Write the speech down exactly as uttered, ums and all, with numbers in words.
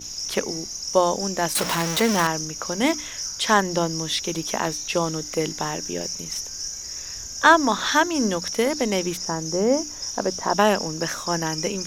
که او با اون دست و پنجه نرم میکنه چندان مشکلی که از جان و دل بر بیاد نیست. اما همین نکته به نویسنده و به تبع اون به خواننده این